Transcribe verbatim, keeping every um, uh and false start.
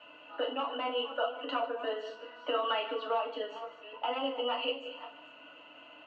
but not many photographers, filmmakers, writers, and anything that hits